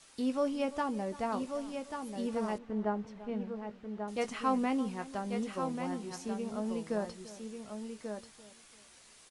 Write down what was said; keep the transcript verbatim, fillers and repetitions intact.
Evil he had done, no doubt. Evil he had done, no evil doubt. had been done to him. Evil had been done Yet to how him. many have done Yet evil how many while receiving only good. Receiving only good.